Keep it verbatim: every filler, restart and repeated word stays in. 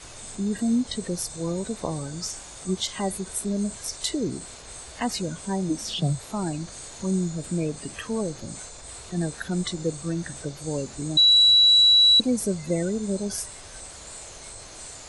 even to this world of ours, which has its limits too, as your Highness shall find when you have made the tour of it, and are come to the brink of the void beyond. It is a very little